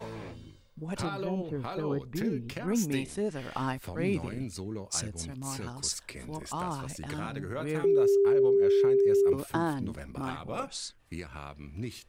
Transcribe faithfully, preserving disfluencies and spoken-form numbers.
What hallo, hallo, Till Kersting vom neuen Soloalbum Zirkuskind ist das, was Sie gerade gehört haben. Das Album erscheint erst am fünften November, aber wir haben nicht